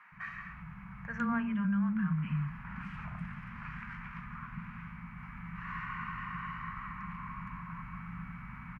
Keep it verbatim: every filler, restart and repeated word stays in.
There's a lot you don't know about me.